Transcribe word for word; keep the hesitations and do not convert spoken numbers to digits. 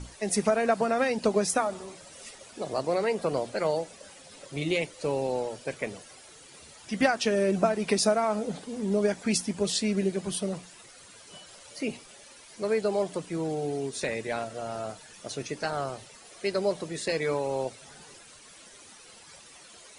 Pensi farai l'abbonamento quest'anno? No, l'abbonamento no, però biglietto perché no. Ti piace il Bari che sarà, i nuovi acquisti possibili che possono... Sì, lo vedo molto più seria, la, la società, vedo molto più serio